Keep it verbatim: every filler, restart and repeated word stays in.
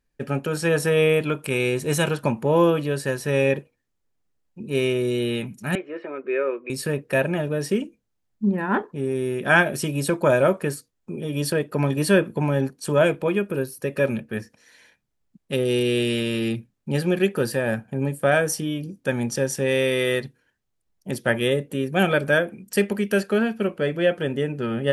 De pronto sé hacer lo que es, es arroz con pollo, sé hacer, eh, ay Dios, se me olvidó, guiso de carne, algo así. ¿Ya? Eh, ah, sí, guiso cuadrado, que es el guiso de, como el guiso de, como el sudado de pollo, pero es de carne, pues. Eh, y es muy rico, o sea, es muy fácil. También sé hacer espaguetis. Bueno, la verdad, sé poquitas cosas, pero pues ahí voy aprendiendo.